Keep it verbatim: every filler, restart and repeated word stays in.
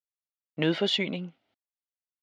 nødforsyning